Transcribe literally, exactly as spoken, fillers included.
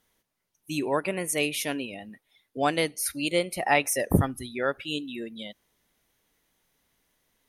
The Organisationen wanted Sweden to exit from the European Union.